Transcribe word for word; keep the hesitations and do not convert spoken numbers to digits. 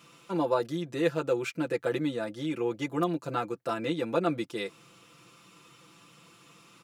ಪರಿಣಾಮವಾಗಿ ದೇಹದ ಉಷ್ಣತೆ ಕಡಿಮೆಯಾಗಿ ರೋಗಿ ಗುಣಮುಖನಾಗುತ್ತಾನೆ ಎಂಬ ನಂಬಿಕೆ.